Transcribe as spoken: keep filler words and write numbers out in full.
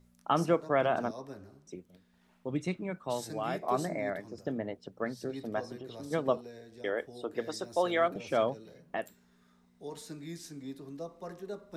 I'm Joe Peretta, and I'm this evening. We'll be taking your calls live on the air in just a minute to bring through some messages from your loved spirit. So give us a call here on the show at